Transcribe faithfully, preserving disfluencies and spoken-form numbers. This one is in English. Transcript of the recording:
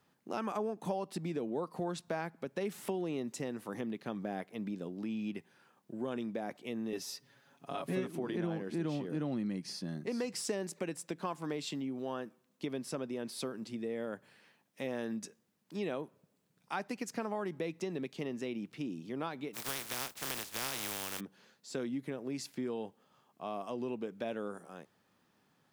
I won't call it to be the workhorse back, but they fully intend for him to come back and be the lead running back in this uh, for it, the 49ers it, it, this year. It only makes sense. It makes sense, but it's the confirmation you want given some of the uncertainty there. And, you know, I think it's kind of already baked into McKinnon's A D P. You're not getting great val- tremendous value on him, so you can at least feel uh, a little bit better. Uh,